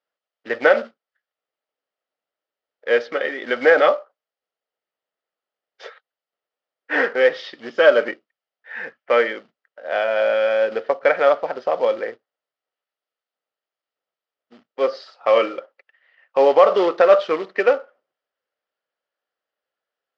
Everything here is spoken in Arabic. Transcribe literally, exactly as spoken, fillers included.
لبنان؟ اسمها ايه دي؟ لبنان اه ماشي دي سهلة دي. طيب آه نفكر احنا بقى في واحدة صعبة ولا ايه؟ بص هقول لك، هو برضو ثلاث شروط كده.